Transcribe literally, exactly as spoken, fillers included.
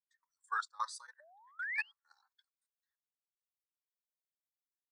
first oscillator.